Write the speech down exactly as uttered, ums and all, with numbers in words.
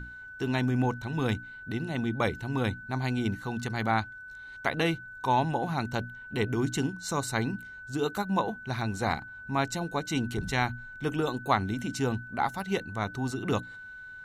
từ ngày mười một tháng mười đến ngày mười bảy tháng mười năm hai nghìn không trăm hai mươi ba. Tại đây có mẫu hàng thật để đối chứng so sánh giữa các mẫu là hàng giả mà trong quá trình kiểm tra, lực lượng quản lý thị trường đã phát hiện và thu giữ được.